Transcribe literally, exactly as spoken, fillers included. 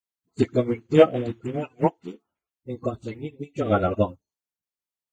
Se convirtió en el primer rookie en conseguir dicho galardón.